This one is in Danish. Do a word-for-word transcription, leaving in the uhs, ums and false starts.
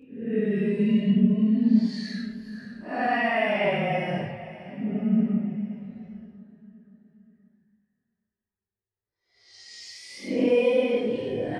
Selv